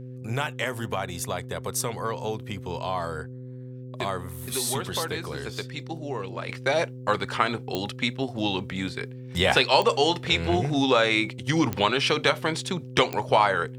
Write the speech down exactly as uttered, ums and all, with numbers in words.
Not everybody's like that, but some old people are are the, the super worst part sticklers. Is, is that the people who are like that are the kind of old people who will abuse it. Yeah. It's like all the old people mm-hmm. who like you would want to show deference to don't require it.